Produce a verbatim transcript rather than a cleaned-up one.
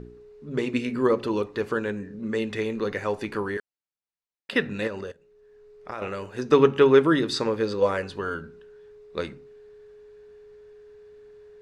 maybe he grew up to look different and maintained like a healthy career. Kid nailed it. I don't know. His the delivery of some of his lines were like